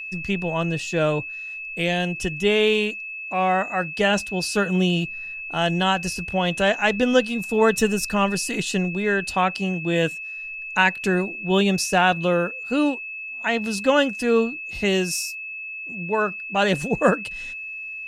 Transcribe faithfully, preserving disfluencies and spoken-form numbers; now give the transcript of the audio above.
people on the show. And today, our our guest will certainly uh, not disappoint. I, I've been looking forward to this conversation. We are talking with actor William Sadler, who I was going through his work, body of work,